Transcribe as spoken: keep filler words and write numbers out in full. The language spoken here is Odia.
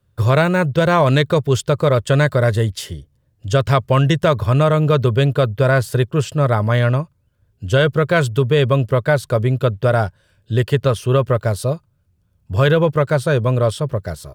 ଘରାନା ଦ୍ୱାରା ଅନେକ ପୁସ୍ତକ ରଚନା କରାଯାଇଛି, ଯଥା ପଣ୍ଡିତ ଘନରଙ୍ଗ ଦୁବେଙ୍କ ଦ୍ୱାରା ଶ୍ରୀକୃଷ୍ଣ ରାମାୟଣ, ଜୟପ୍ରକାଶ ଦୁବେ ଏବଂ ପ୍ରକାଶ କବିଙ୍କ ଦ୍ୱାରା ଲିଖିତ ସୁରପ୍ରକାଶ, ଭୈରବ ପ୍ରକାଶ ଏବଂ ରସପ୍ରକାଶ ।